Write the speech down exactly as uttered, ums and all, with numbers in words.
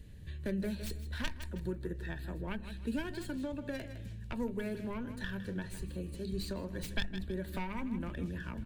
Then this pet would be the perfect one. They are just a little bit of a weird one to have domesticated. You sort of expect them to be in a farm, not in your house.